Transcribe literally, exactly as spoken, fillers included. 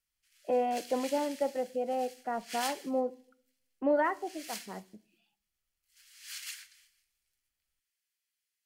eh, que mucha gente prefiere casar, mu- mudarse sin casarse.